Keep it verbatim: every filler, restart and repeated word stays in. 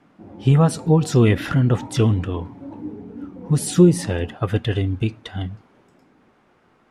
He was also a friend of John Doe, whose suicide affected him big time.